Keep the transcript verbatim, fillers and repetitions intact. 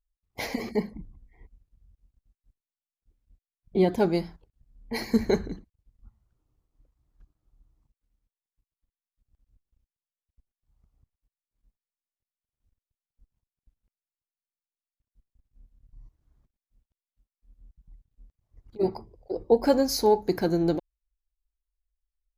Ya tabii. Yok. O o kadın soğuk bir kadındı.